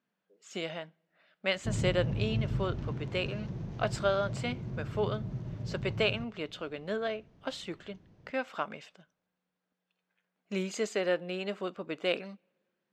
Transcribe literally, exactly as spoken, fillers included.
siger han, mens han sætter den ene fod på pedalen og træder til med foden, så pedalen bliver trykket nedad og cyklen kører frem efter. Lise sætter den ene fod på pedalen